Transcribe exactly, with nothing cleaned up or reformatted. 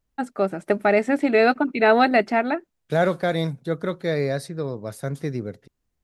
Las cosas. ¿Te parece si luego continuamos la charla? Claro, Karen, yo creo que ha sido bastante divertido.